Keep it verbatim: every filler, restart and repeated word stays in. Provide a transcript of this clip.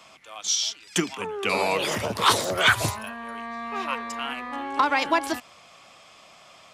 Dog. Stupid dog. All right, what's the...